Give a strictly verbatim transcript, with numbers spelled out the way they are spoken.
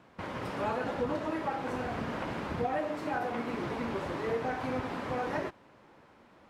রাজাটা কোনোভাবেই পারতেছে না। পরে হচ্ছে রাজা মিটিং মিটিং করছে যে এটা কীভাবে কী করা যায়।